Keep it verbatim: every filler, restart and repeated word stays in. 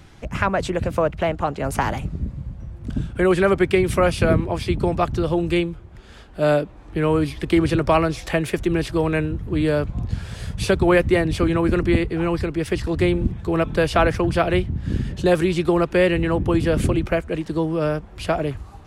How much are you looking forward to playing Ponty on Saturday? You know, it's another big game for us. Um, obviously, going back to the home game, uh, you know, the game was in a balance ten, fifteen minutes ago, and then we uh, stuck away at the end. So, you know, we're going to be, you know, it's going to be a physical game going up to Saturday Show Saturday. It's never easy going up there, and, you know, boys are fully prepped, ready to go uh, Saturday.